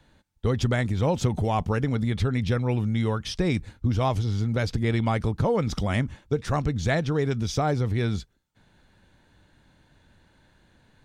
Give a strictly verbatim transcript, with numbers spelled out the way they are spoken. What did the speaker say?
Deutsche Bank is also cooperating with the Attorney General of New York State, whose office is investigating Michael Cohen's claim that Trump exaggerated the size of his